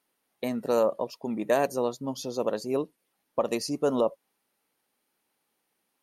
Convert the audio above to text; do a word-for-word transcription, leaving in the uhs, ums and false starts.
Entre els convidats a les noces a Brasil participen la